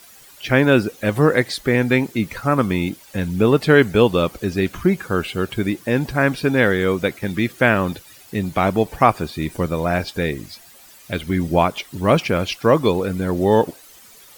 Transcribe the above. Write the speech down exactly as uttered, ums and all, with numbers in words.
China's ever-expanding economy and military buildup is a precursor to the end-time scenario that can be found in Bible prophecy for the last days. As we watch Russia struggle in their war